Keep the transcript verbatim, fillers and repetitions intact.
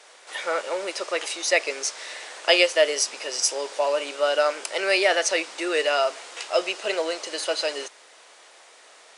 It only took like a few seconds. I guess that is because it's low quality, but um, anyway, yeah, that's how you do it. Uh, I'll be putting a link to this website in the